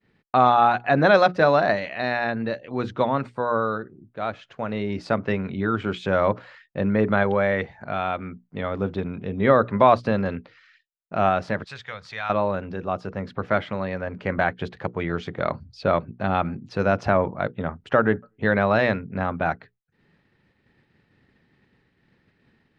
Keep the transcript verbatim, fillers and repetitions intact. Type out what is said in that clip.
Uh, and then I left L A and was gone for, gosh, twenty something years or so, and made my way. Um, you know, I lived in, in New York and Boston and uh, San Francisco and Seattle, and did lots of things professionally, and then came back just a couple of years ago. So, um, so that's how I, you know, started here in L A, and now I'm back.